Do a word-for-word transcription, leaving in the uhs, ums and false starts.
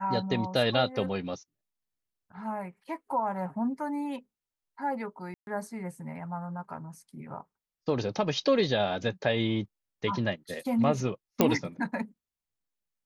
やってみあの、たいなってそういう思います。はい。結構あれ、本当に体力いるらしいですね。山の中のスキーは。そうですよ。多分一人じゃ絶対できあ、ないんで、危険です。まずは、そうですよね。